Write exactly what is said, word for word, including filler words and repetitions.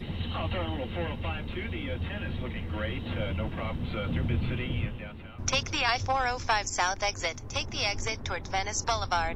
Auto Terminal four oh five two, the uh, ten is looking great. Uh, no problems uh, through Mid-City and downtown. Take the I four oh five South exit. Take the exit toward Venice Boulevard.